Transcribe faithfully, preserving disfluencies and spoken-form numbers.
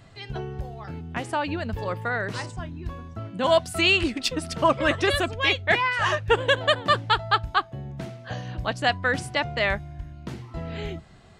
In the floor. I saw you in the floor first. I saw you in the floor. Nope, see? You just totally disappeared. Watch that first step there.